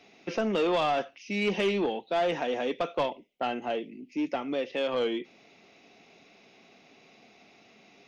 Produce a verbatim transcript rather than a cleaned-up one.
新女話知熙和街係喺北角，但係唔知搭咩車去。